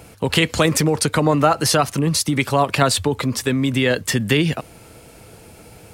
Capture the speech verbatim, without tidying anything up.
OK, plenty more to come on that this afternoon. Stevie Clarke has spoken to the media today.